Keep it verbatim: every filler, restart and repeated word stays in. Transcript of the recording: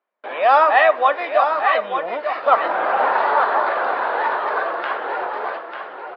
你呀？哎，我这叫哎，我这叫。